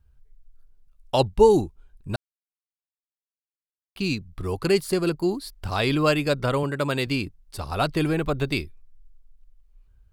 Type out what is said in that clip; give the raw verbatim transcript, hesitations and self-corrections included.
అబ్బో! నా కి బ్రోకరేజ్ సేవలకు స్థాయిల వారీగా ధర ఉండటమనేది చాలా తెలివైన పద్ధతి.